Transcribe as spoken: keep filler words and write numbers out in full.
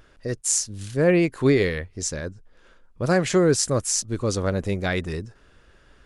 "It's very queer," he said, "but I'm sure it's not because of anything I did."